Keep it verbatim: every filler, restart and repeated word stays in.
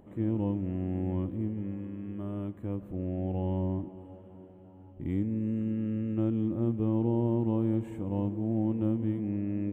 شاكرا وإما كفورا إن الأبرار يشربون من